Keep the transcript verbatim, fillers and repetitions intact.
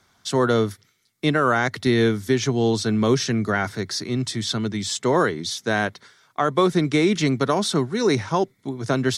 sort of interactive visuals and motion graphics into some of these stories that are both engaging but also really help with under,